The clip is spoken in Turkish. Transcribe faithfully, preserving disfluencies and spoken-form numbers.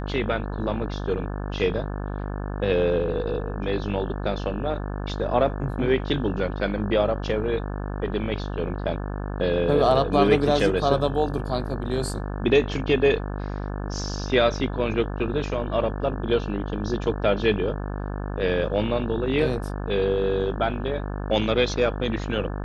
şeyi ben kullanmak istiyorum şeyde. Ee, mezun olduktan sonra işte Arap Hı hı. müvekkil bulacağım. Kendim bir Arap çevre edinmek istiyorum kendim. Tabii Ee, Araplarda müvekkil birazcık çevresi. parada boldur kanka, biliyorsun. Bir de Türkiye'de siyasi konjonktürde şu an Araplar biliyorsun ülkemizi çok tercih ediyor. Ee, ondan dolayı Evet. e, ben de onlara şey yapmayı düşünüyorum.